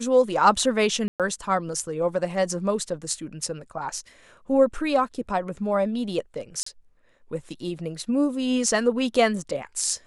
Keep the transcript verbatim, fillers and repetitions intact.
usual, the observation burst harmlessly over the heads of most of the students in the class, who were preoccupied with more immediate things, with the evening's movies and the weekend's dance.